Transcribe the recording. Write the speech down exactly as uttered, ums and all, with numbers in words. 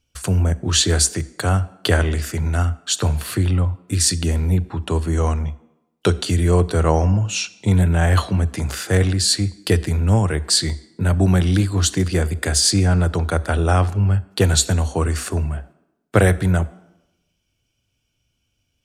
στραφούμε ουσιαστικά και αληθινά στον φίλο ή συγγενή που το βιώνει. Το κυριότερο όμως είναι να έχουμε την θέληση και την όρεξη να μπούμε λίγο στη διαδικασία να τον καταλάβουμε και να στενοχωρηθούμε. Πρέπει να